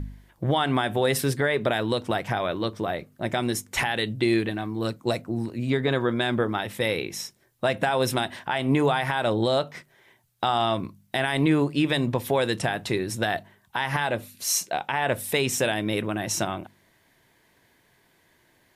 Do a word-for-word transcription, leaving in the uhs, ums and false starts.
one, my voice was great, but I looked like how I looked like. Like I'm this tatted dude and I'm look like, you're going to remember my face. Like that was my, I knew I had a look. Um, and I knew even before the tattoos that I had a, I had a face that I made when I sung.